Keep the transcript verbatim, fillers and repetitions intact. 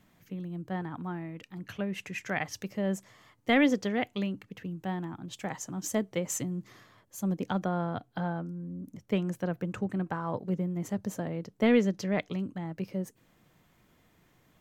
feeling in burnout mode and close to stress, because there is a direct link between burnout and stress. And I've said this in some of the other um, things that I've been talking about within this episode. There is a direct link there, because